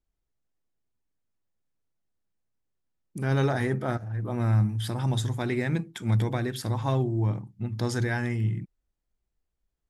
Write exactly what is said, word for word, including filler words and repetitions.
لا لا لا، هيبقى هيبقى ما- بصراحة مصروف عليه جامد ومتعوب عليه بصراحة، ومنتظر يعني.